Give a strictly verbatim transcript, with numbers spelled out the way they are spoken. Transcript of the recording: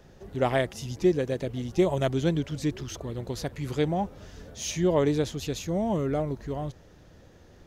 de la réactivité, de l'adaptabilité. On a besoin de toutes et tous, quoi. Donc on s'appuie vraiment sur les associations, là en l'occurrence